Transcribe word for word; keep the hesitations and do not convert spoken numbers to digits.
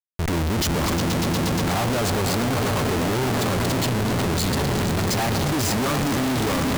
قبل از بازی مراقبه و تاکتیک توضیح دادیم. تاکید زیادی روی یادگیری